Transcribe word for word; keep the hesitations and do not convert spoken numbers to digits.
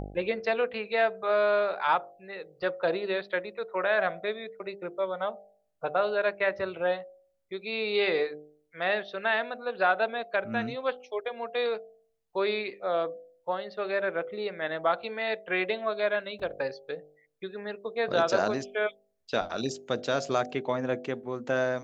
लेकिन चलो ठीक है, अब अ, आपने जब कर ही रहे हो स्टडी तो थोड़ा यार हम पे भी थोड़ी कृपा बनाओ, बताओ जरा क्या चल रहा है। क्योंकि ये मैं सुना है, मतलब ज्यादा मैं करता हम्म। नहीं हूँ, बस छोटे मोटे कोई कॉइन्स वगैरह रख लिए मैंने, बाकी मैं ट्रेडिंग वगैरह नहीं करता इस पे, क्योंकि मेरे को क्या भाई ज्यादा चालीस कुछ। चालीस पचास लाख के कॉइन रख के बोलता है